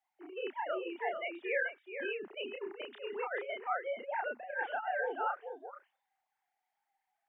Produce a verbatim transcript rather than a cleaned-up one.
Next year, next year, you think you think you hard it, hard it, you have a better shot.